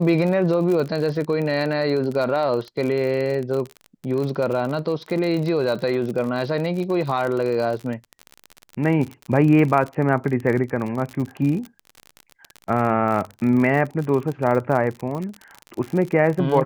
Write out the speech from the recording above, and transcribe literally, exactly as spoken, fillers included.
Beginner जो भी होते हैं, जैसे कोई नया नया यूज कर रहा है उसके लिए, जो यूज कर रहा है ना, तो उसके लिए इजी हो जाता है यूज करना, ऐसा नहीं कि कोई हार्ड लगेगा इसमें। नहीं भाई ये बात से मैं आपको डिसएग्री करूंगा, क्योंकि आ, मैं अपने दोस्त का चला रहा था आईफोन, तो उसमें क्या है,